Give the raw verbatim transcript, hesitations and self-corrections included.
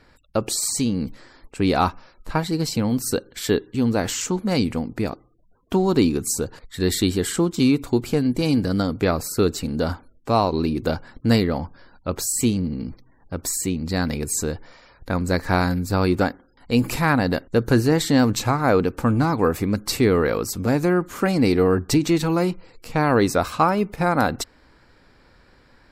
obscene， 注意啊，它是一个形容词，是用在书面语中比较多的一个词，指的是一些书籍、图片、电影等等比较色情的、暴力的内容。obscene obscene 这样的一个词。那我们再看最后一段。In Canada, the possession of child pornography materials, whether printed or digitally, carries a high penalty.